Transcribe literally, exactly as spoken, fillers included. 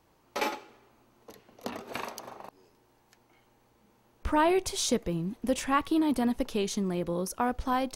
Prior to shipping, the tracking identification labels are applied